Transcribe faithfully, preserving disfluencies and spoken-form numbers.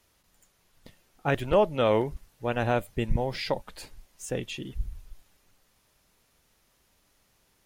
"I do not know when I have been more shocked," said she.